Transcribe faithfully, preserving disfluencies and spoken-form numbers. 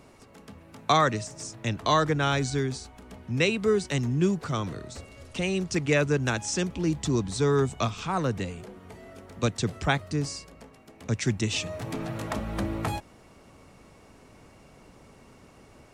Artists and organizers, neighbors and newcomers came together not simply to observe a holiday, but to practice a tradition.